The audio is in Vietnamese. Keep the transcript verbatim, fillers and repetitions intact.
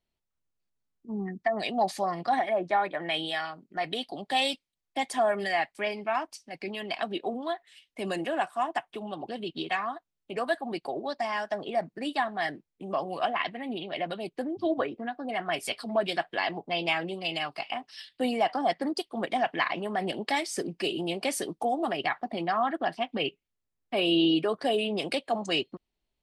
Ừm, tao nghĩ một phần có thể là do dạo này, ờ, mày biết cũng cái cái term là brain rot là, kiểu như, não bị úng á, thì mình rất là khó tập trung vào một cái việc gì đó. Thì đối với công việc cũ của tao, tao nghĩ là lý do mà mọi người ở lại với nó nhiều như vậy là bởi vì tính thú vị của nó, có nghĩa là mày sẽ không bao giờ lặp lại một ngày nào như ngày nào cả. Tuy là có thể tính chất công việc đó lặp lại nhưng mà những cái sự kiện, những cái sự cố mà mày gặp á thì nó rất là khác biệt. Thì đôi khi những cái công việc